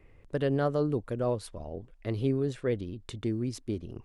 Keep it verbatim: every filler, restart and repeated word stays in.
But another look at Oswald, and he was ready to do his bidding.